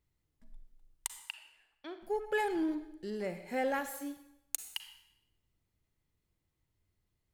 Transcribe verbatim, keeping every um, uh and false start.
Ŋku kple nu le he la si.